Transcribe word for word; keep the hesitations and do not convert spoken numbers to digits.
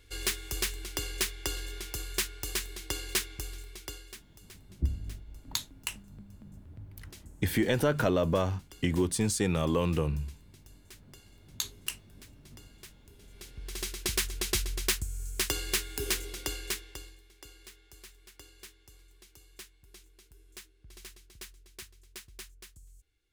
If you enter Calabar, you go think say na London.